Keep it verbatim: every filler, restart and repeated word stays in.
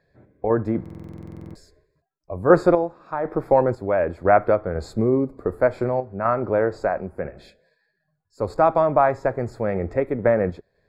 or deep. A versatile, high-performance wedge wrapped up in a smooth, professional, non-glare satin finish. So stop on by Second Swing and take advantage